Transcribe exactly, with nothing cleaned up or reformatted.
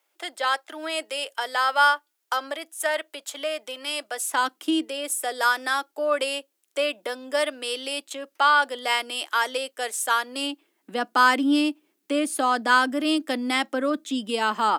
तीर्थजात्तरूएं दे अलावा अमृतसर पिछले दिनें बसाखी दे सलाना घोड़े ते डंगर मेले च भाग लैने आह्‌ले करसानें, व्यापारियें ते सौदागरें कन्नै भरोची गेआ हा।